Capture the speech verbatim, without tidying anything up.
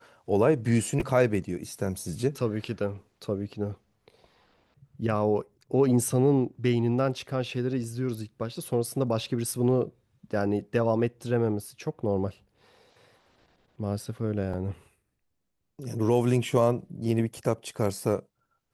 olay büyüsünü kaybediyor istemsizce. Tabii ki de. Tabii ki de. Ya o o insanın beyninden çıkan şeyleri izliyoruz ilk başta. Sonrasında başka birisi bunu yani devam ettirememesi çok normal. Maalesef öyle yani. Yani Rowling şu an yeni bir kitap çıkarsa